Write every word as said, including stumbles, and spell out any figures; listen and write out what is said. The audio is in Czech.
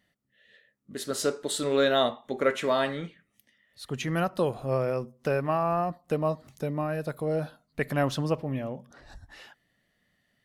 bychom se posunuli na pokračování. Skočíme na to. Téma, téma, téma je takové pěkné, už jsem ho zapomněl.